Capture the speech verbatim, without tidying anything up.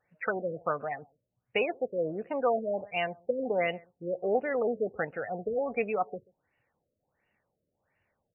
trading program. Basically, you can go ahead and send in your older laser printer, and they will give you up to